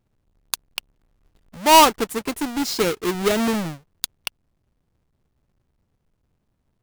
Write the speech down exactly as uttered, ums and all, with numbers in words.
Ball ketekete bi hyɛ ewia no mu.